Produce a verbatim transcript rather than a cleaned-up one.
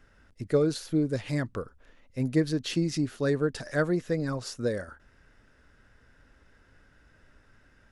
It goes through the hamper and gives a cheesy flavor to everything else there.